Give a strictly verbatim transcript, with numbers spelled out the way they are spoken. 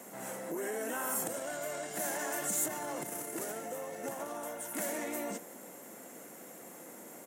When I heard that sound, when the walls came